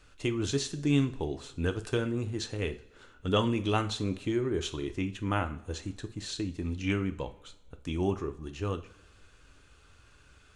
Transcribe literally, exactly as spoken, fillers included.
He resisted the impulse, never turning his head, and only glancing curiously at each man as he took his seat in the jury box at the order of the judge.